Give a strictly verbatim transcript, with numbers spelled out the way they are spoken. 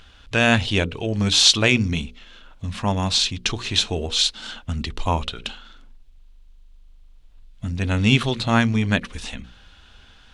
There he had almost slain me, and from us he took his horse and departed. And in an evil time we met with him.